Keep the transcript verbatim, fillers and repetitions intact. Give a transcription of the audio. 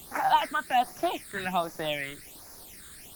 That's my first kiss in the whole series.